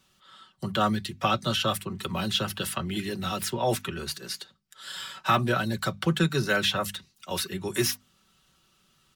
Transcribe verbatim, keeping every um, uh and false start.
und damit die Partnerschaft und Gemeinschaft der Familie nahezu aufgelöst ist. Haben wir eine kaputte Gesellschaft aus Egoismus